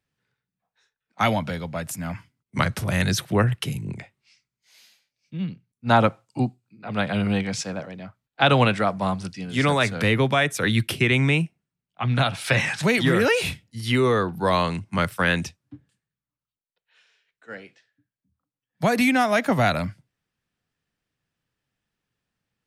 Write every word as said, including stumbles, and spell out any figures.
I want bagel bites now. My plan is working. Mm, not a. Oop, I'm not. I'm not going to say that right now. I don't want to drop bombs at the end. You of don't episode. Like bagel bites? Are you kidding me? I'm not a fan. Wait, you're, really? You're wrong, my friend. Great. Why do you not like Avada?